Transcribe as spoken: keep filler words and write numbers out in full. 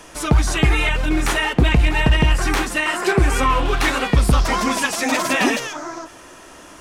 So a shady anthem is that, backing that ass, you was asking this on. What kind of a possession is that?